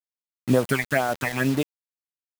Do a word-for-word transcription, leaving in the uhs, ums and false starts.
Le autorità thailandesi